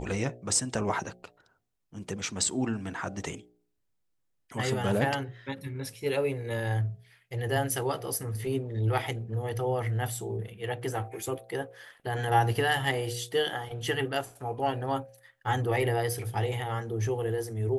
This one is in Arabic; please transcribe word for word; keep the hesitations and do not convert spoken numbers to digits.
مسؤولية، بس انت لوحدك، انت مش مسؤول من حد تاني، واخد ايوه، انا بالك؟ فعلا سمعت من ناس كتير قوي ان ان ده انسب وقت اصلا فيه الواحد ان هو يطور نفسه ويركز على الكورسات وكده، لان بعد كده هيشتغل هينشغل بقى في موضوع ان هو عنده عيلة بقى يصرف عليها، عنده شغل لازم يروح.